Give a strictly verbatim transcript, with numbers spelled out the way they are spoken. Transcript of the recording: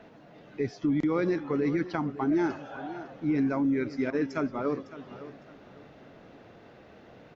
Estudió en el Colegio Champagnat y en la Universidad de El Salvador.